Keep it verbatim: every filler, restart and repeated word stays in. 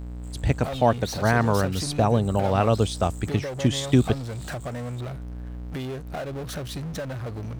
pick apart the grammar and the spelling and all that other stuff because you're too stupid.